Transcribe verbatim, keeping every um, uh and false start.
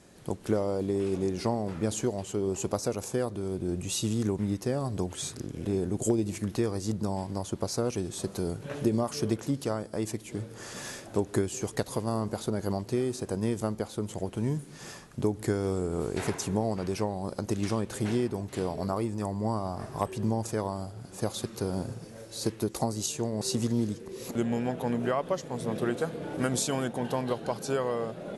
Donc là, les, les gens, bien sûr, ont ce, ce passage à faire de, de, du civil au militaire. Donc les, le gros des difficultés réside dans, dans ce passage et cette euh, démarche, ce déclic à, à effectuer. Donc euh, sur quatre-vingts personnes agrémentées, cette année, vingt personnes sont retenues. Donc euh, effectivement, on a des gens intelligents et triés, donc euh, on arrive néanmoins à rapidement faire, faire cette, euh, cette transition civile-mili. Des moments qu'on n'oubliera pas, je pense, dans tous les cas. Même si on est content de repartir. Euh